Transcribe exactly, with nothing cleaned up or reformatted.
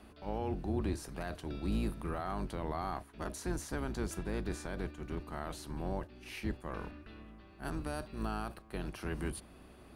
all goodies that we've grown to love. But since seventies they decided to do cars more cheaper, and that not contributes